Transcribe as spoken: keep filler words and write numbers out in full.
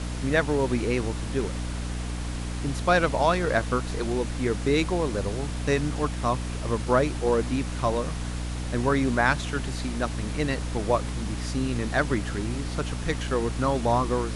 you never will be able to do it. In spite of all your efforts, it will appear big or little, thin or tough, of a bright or a deep color, and were you master to see nothing in it but what can be seen in every tree, such a picture would no longer